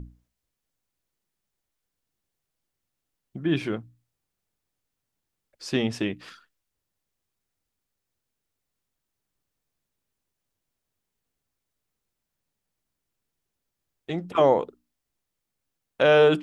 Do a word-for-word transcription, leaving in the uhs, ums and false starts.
Bicho, sim, sim. Então, é,